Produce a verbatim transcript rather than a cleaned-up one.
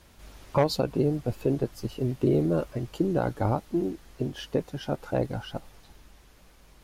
Außerdem befindet sich in Dehme ein Kindergarten in städtischer Trägerschaft.